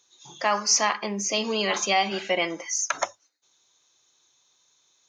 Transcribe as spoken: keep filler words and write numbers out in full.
causa en seis universidades diferentes.